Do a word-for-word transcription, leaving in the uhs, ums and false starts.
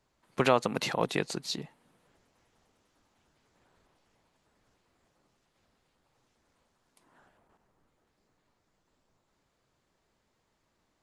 不知道怎么调节自己。